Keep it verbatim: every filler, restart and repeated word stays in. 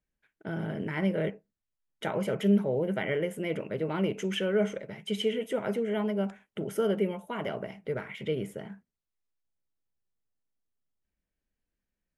呃，拿那个找个小针头，就反正类似那种呗，就往里注射热水呗，就其实主要就是让那个堵塞的地方化掉呗，对吧？是这意思呀？